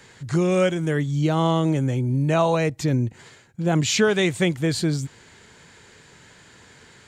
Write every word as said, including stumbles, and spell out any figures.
good and they're young and they know it. And I'm sure they think this is